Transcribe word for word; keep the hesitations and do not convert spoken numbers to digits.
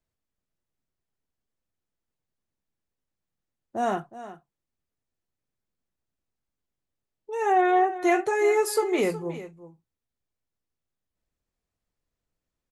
Ah, é, tenta isso, amigo.